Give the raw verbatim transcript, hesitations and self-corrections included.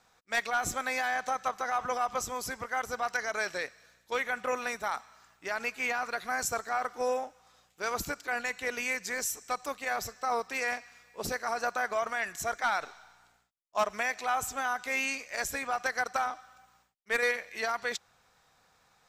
मैं क्लास में नहीं आया था तब तक आप लोग आपस में उसी प्रकार से बातें कर रहे थे, कोई कंट्रोल नहीं था। यानी कि याद रखना है, सरकार को व्यवस्थित करने के लिए जिस तत्व की आवश्यकता होती है उसे कहा जाता है गवर्नमेंट, सरकार। और मैं क्लास में आके ही ऐसे ही बातें करता, मेरे यहाँ पे